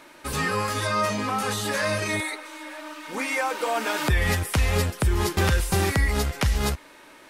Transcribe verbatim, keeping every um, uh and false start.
We are gonna dance into the sea.